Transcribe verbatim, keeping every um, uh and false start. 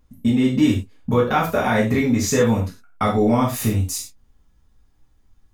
in a day, but after I drink the seventh, I go wan faint.